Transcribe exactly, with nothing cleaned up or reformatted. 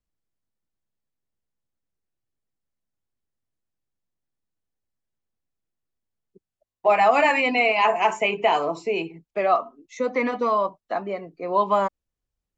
Por ahora viene a- aceitado, sí, pero yo te noto también que vos vas